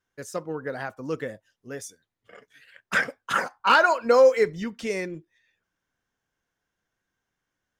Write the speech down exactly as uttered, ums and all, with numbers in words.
It's something we're going to have to look at. Listen, I don't know if you can